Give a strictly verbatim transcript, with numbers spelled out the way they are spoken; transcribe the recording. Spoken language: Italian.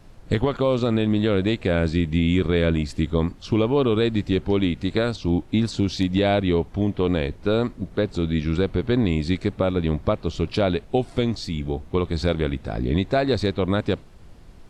e qualcosa nel migliore dei casi di irrealistico. Su lavoro, redditi e politica, su il sussidiario punto net, il pezzo di Giuseppe Pennisi che parla di un patto sociale offensivo, quello che serve all'Italia. In Italia si è tornati a